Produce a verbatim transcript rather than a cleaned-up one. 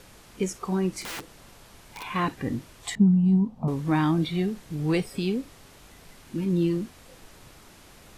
is going to happen to you, around you, with you, when you